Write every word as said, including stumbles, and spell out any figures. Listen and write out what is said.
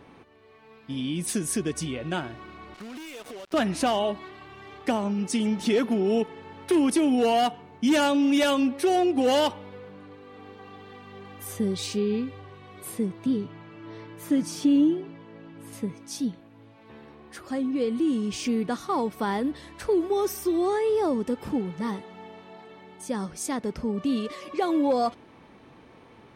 一次次的劫难，如烈火煅烧，钢筋铁骨，铸就我泱泱中国。此时此地此情此境，穿越历史的浩繁，触摸所有的苦难，脚下的土地让我